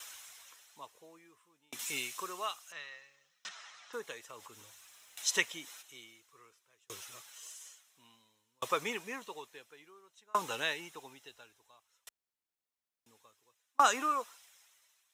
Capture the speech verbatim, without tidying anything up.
まあ、こういうふうに、えー、これは、えー、豊田勲君の知的、えー、プロレス大賞ですが、うん、やっぱり見る、見るとこってやっぱりいろいろ違うんだね。いいとこ見てたりとかのかとか、まあいろいろ